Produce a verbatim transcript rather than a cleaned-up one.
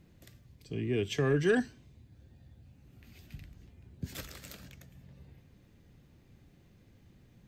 So you get a charger.